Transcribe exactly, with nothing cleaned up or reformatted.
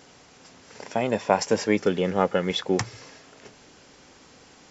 find the fastest way to Lianhua Primary School